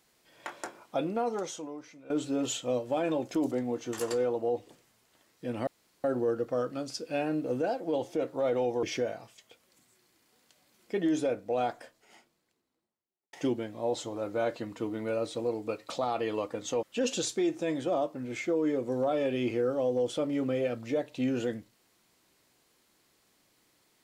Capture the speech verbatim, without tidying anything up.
Another solution is this uh, vinyl tubing, which is available in hard hardware departments, and that will fit right over the shaft. You could use that black tubing also, that vacuum tubing, but that's a little bit cloudy looking. So just to speed things up and to show you a variety here, although some of you may object to using